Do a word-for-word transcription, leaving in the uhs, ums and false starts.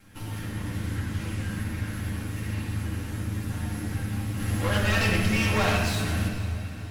We're heading to Key West.